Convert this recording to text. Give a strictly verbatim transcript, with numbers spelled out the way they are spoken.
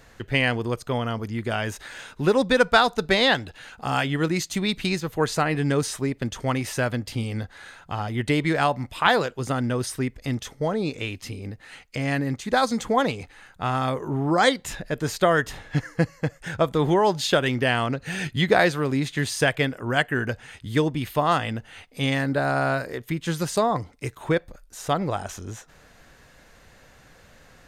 Japan with what's going on with you guys. Little bit about the band. Uh, you released two E Ps before signing to No Sleep in twenty seventeen. Uh, your debut album Pilot was on No Sleep in twenty eighteen. And in two thousand twenty, uh, right at the start of the world shutting down, you guys released your second record, You'll Be Fine. And uh, it features the song Equip Sunglasses.